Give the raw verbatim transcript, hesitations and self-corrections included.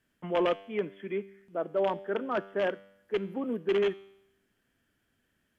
وڵاتیان سووری بەردەوامکردنا سەر کردبوون و درێژ